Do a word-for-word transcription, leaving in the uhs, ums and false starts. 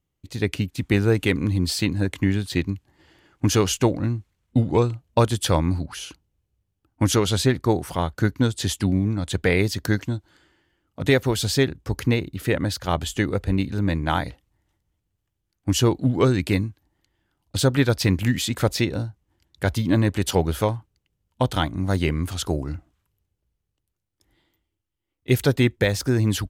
vigtigt at kigge de billeder igennem, hendes sind havde knyttet til den. Hun så stolen, uret og det tomme hus. Hun så sig selv gå fra køkkenet til stuen og tilbage til køkkenet, og derpå sig selv på knæ i færd med at skrabe støv af panelet med en negl. Hun så uret igen, og så blev der tændt lys i kvarteret, gardinerne blev trukket for, og drengen var hjemme fra skole. Efter det baskede hendes